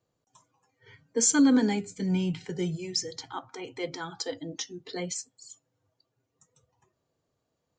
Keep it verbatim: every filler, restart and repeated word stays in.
This eliminates the need for the user to update their data in two places.